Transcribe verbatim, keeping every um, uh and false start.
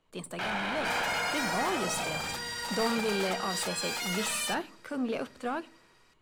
Instagram-inlägg, det var just det. De ville avse sig vissa kungliga uppdrag.